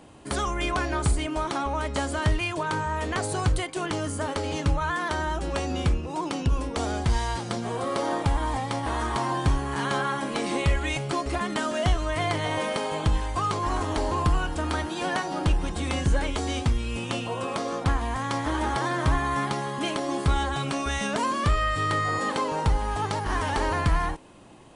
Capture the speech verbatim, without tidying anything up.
Zuri wanaosimwa hawajazaliwa, na sote tuliozaliwa we ni Mungu. Ah, ni heri kukaa na wewe. Oh, tamanio langu ni kujua zaidi. Ah, ni kufahamu wewe.